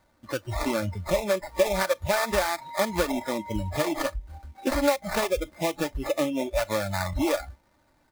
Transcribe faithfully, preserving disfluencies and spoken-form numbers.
such as Sphere Entertainment, they had it planned out and ready for implementation. This is not to say that the project was only ever an idea.